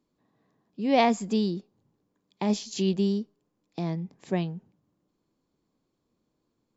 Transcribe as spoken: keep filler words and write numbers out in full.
U S D S G D and franc